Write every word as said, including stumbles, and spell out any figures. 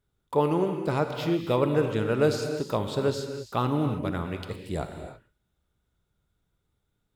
قونوٗن تحت چھِ گورنر جنرلس تہٕ کونسلس قونوٗن بناونٕکۍ اختیار۔